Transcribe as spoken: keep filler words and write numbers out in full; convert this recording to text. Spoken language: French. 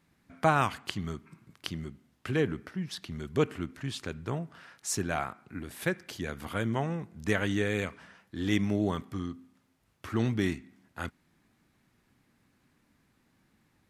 part qui me, qui me plaît le plus, qui me botte le plus là-dedans, c'est la, le fait qu'il y a vraiment derrière les mots un peu plombés, un